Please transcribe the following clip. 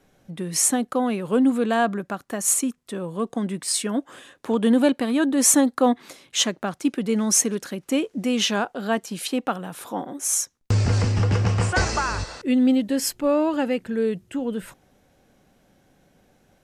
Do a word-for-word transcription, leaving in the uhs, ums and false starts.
de cinq ans et renouvelable par tacite reconduction pour de nouvelles périodes de cinq ans. Chaque partie peut dénoncer le traité déjà ratifié par la France. Une minute de sport avec le Tour de France.